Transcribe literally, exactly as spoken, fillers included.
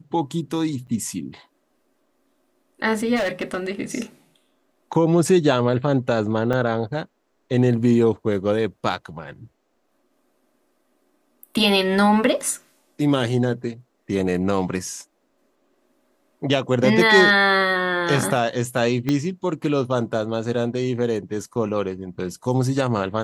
poquito difícil. Ah, sí, a ver qué tan difícil. ¿Cómo se llama el fantasma naranja en el videojuego de Pac-Man? ¿Tienen nombres? Imagínate, tiene nombres. Y acuérdate que Nah. está, está difícil porque los fantasmas eran de diferentes colores. Entonces, ¿cómo se llamaba el fantasma?